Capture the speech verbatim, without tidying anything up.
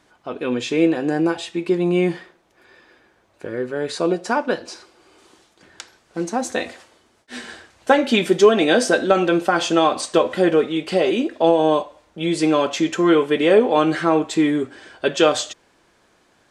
up your machine, and then that should be giving you very, very solid tablets. Fantastic. Thank you for joining us at london fashion arts dot co dot U K or using our tutorial video on how to adjust